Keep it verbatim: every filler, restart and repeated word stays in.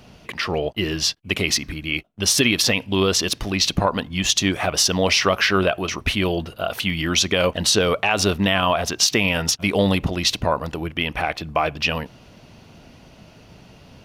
control is the K C P D. The city of Saint Louis, its police department used to have a similar structure that was repealed a few years ago. And so as of now, as it stands, the only police department that would be impacted by the joint